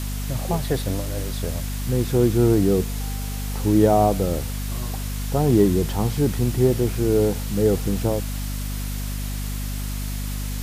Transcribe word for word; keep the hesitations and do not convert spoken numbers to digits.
那画些什么那个时候？那时候就是有涂鸦的，当然也也尝试拼贴，都是没有焚烧。